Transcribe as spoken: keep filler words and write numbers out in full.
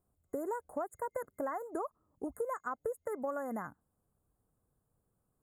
ᱛᱮᱞᱟ ᱠᱷᱚᱡ ᱠᱟᱛᱮᱫ ᱠᱞᱟᱭᱮᱱᱴ ᱫᱚ ᱩᱠᱤᱞᱟᱜ ᱟᱯᱤᱥ ᱛᱮᱭ ᱵᱚᱞᱚᱭᱮᱱᱟ ᱾